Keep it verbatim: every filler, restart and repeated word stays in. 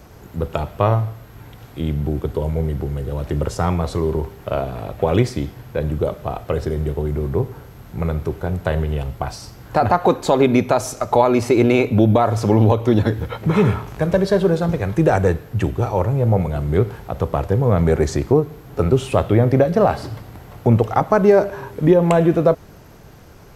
betapa Ibu Ketua Umum Ibu Megawati bersama seluruh uh, koalisi dan juga Pak Presiden Joko Widodo menentukan timing yang pas. Tak nah, takut soliditas koalisi ini bubar sebelum waktunya? Begini, kan tadi saya sudah sampaikan, tidak ada juga orang yang mau mengambil atau partai mau mengambil risiko tentu sesuatu yang tidak jelas. Untuk apa dia dia maju tetap